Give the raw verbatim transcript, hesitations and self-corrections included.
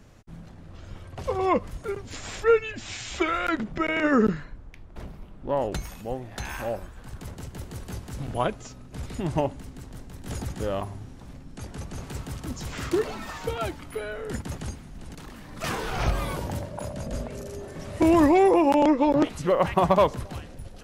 Oh, Freddy Fazbear! Whoa, whoa, oh. What? Oh. Yeah. It's Freddy Fazbear! Oh, oh, oh, oh.